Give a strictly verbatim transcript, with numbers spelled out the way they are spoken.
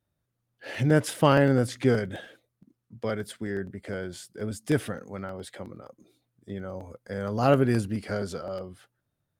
And that's fine and that's good. But it's weird because it was different when I was coming up, you know, and a lot of it is because of